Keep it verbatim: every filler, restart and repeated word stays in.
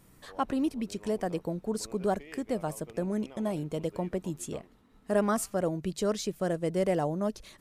a primit bicicleta de concurs cu doar câteva săptămâni înainte de competiție. Rămas fără un picior și fără vedere la un ochi,